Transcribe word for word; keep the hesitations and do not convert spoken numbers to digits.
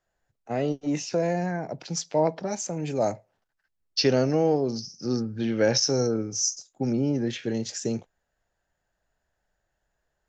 Aí isso é a principal atração de lá. Tirando os, os diversas comidas diferentes que você